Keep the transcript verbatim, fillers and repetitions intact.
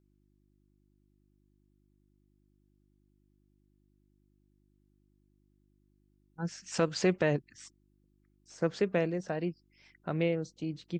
हाँ, सबसे पहले सबसे पहले सारी हमें उस चीज की